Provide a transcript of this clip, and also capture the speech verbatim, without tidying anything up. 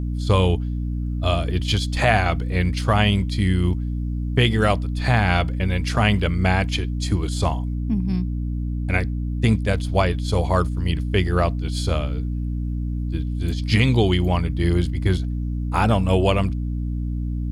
So uh, it's just tab and trying to figure out the tab and then trying to match it to a song. Mm-hmm. And I think that's why it's so hard for me to figure out this, uh, this, this jingle we want to do, is because I don't know what I'm